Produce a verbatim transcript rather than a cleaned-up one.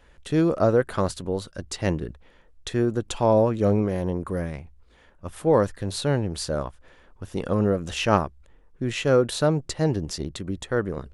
Two other constables attended to the tall young man in gray. A fourth concerned himself with the owner of the shop, who showed some tendency to be turbulent.